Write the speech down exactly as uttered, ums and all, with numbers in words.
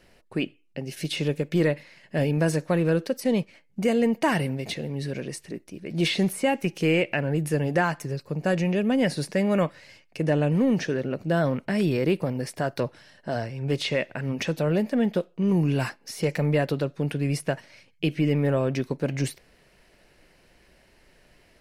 Qui è difficile capire eh, in base a quali valutazioni di allentare invece le misure restrittive. Gli scienziati che analizzano i dati del contagio in Germania sostengono che dall'annuncio del lockdown a ieri, quando è stato eh, invece annunciato l'allentamento, nulla sia cambiato dal punto di vista epidemiologico per giustificare